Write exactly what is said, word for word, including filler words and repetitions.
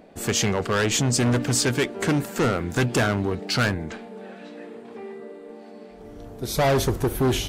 Fishing operations in the Pacific confirm the downward trend. The size of the fish